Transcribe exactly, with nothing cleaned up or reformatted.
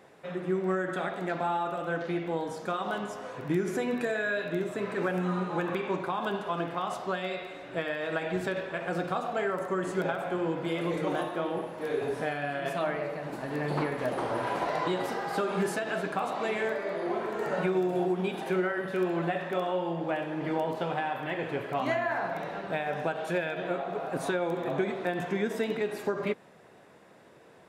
You were talking about other people's comments. Do you think? Uh, do you think when when people comment on a cosplay, uh, like you said, as a cosplayer, of course, you have to be able to let go. Uh, Sorry, I can. I didn't hear that. Yeah, so you said as a cosplayer, you need to learn to let go when you also have negative comments. Yeah. Uh, but uh, so, do you, and do you think it's for people?